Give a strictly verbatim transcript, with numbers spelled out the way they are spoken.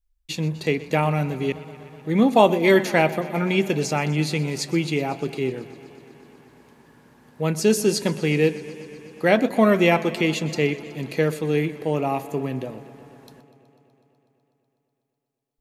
tape down on the vehicle. Remove all the air trap from underneath the design using a squeegee applicator. Once this is completed, grab the corner of the application tape and carefully pull it off the window.